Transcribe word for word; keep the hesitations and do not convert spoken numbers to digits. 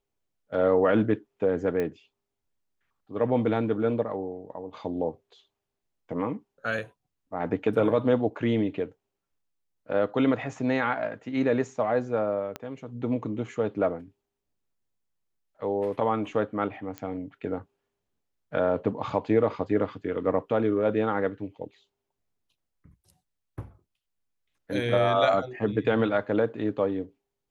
آه، وعلبة آه، زبادي، تضربهم بالهاند بلندر او او الخلاط. تمام. ايوه. بعد كده لغايه تمام. ما يبقوا كريمي كده. آه، كل ما تحس ان هي ع- تقيله لسه وعايزه تعمل شويه، تضيف- ممكن تضيف شويه لبن، وطبعا شويه ملح مثلا كده. آه، تبقى خطيره خطيره خطيره. جربتها للولاد هنا، عجبتهم خالص. انت إيه لا، بتحب تعمل اكلات ايه طيب؟